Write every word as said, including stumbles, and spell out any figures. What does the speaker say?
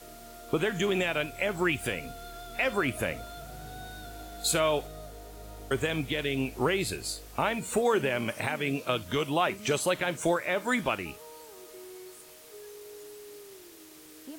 But they're doing that on everything. Everything. So, for them getting raises, I'm for them having a good life, just like I'm for everybody